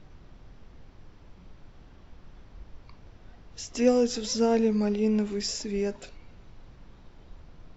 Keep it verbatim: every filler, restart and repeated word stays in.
сделать в зале малиновый свет